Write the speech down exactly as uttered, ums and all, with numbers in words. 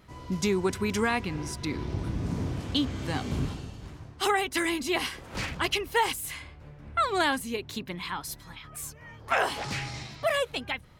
Do what we dragons do. Eat them. All right, Tarangia. I confess. I'm lousy at keeping houseplants. But I think I've